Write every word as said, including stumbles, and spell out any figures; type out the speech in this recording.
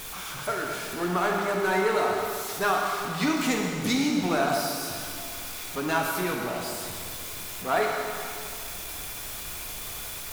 Remind me of Naila. Now, you can be blessed, but not feel blessed, right?